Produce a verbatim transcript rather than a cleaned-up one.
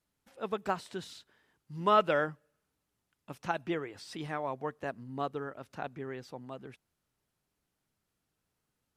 of Augustus, mother of Tiberius. See how I work that mother of Tiberius on mothers?